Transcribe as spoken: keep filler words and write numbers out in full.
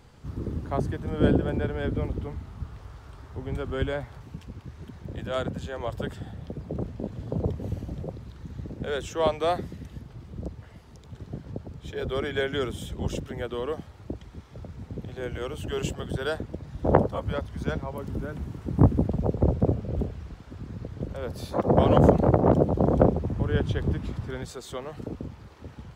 Kasketimi ve eldivenlerimi evde unuttum. Bugün de böyle idare edeceğim artık. Evet, şu anda şeye doğru ilerliyoruz. Urspring'e doğru ilerliyoruz. Görüşmek üzere. Tabiat güzel, hava güzel. Evet, Bahnhof'un oraya çektik tren istasyonu.